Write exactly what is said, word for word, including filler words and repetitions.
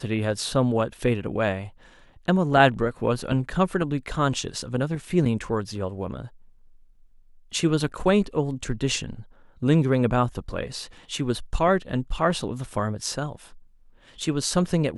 had somewhat faded away, Emma Ladbruk was uncomfortably conscious of another feeling towards the old woman. She was a quaint old tradition, lingering about the place. She was part and parcel of the farm itself. She was something at